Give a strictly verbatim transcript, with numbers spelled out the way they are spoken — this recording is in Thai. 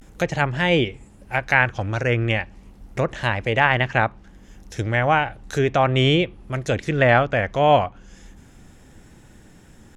ก็จะทำให้อาการของมะเร็งเนี่ยลดหายไปได้นะครับถึงแม้ว่าคือตอนนี้มันเกิดขึ้นแล้วแต่ก็